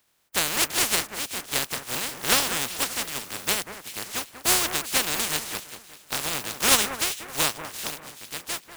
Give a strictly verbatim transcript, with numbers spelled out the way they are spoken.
C'est un exercice qui intervient lors de la procédure de désertification ou de canalisation. Avant de glorifier, voire de sanctifier quelqu'un,